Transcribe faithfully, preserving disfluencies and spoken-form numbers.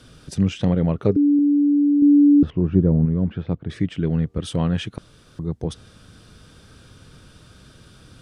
Nu știu ce am remarcat slujirea unui om și sacrificiile unei persoane și că post